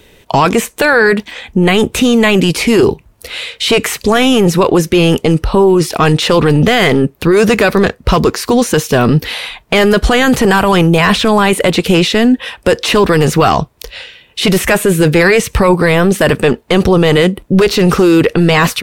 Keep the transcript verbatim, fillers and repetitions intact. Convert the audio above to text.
August third, nineteen ninety-two. She explains what was being imposed on children then through the government public school system and the plan to not only nationalize education, but children as well. She discusses the various programs that have been implemented, which include mass